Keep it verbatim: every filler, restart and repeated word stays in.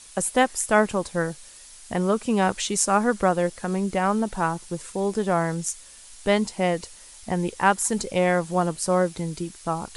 A step startled her, and looking up she saw her brother coming down the path with folded arms, bent head, and the absent air of one absorbed in deep thought.